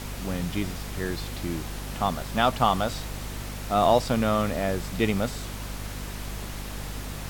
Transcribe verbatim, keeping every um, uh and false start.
when Jesus appears to Thomas. Now Thomas, uh, also known as Didymus,